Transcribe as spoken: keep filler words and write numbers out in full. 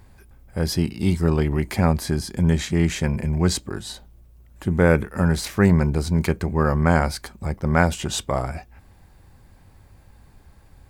as he eagerly recounts his initiation in whispers. Too bad Ernest Freeman doesn't get to wear a mask like the master spy.